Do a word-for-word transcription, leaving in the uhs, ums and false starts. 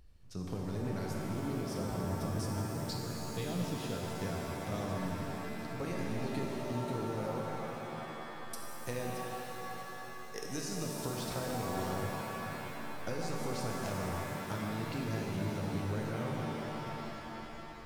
To the point where they made Ice the movie, so it's on some networks. They honestly should. Yeah. Um, but yeah, you look at you look at Will, and this is the first time in a while. This is the first time ever I'm looking at you in the league right now.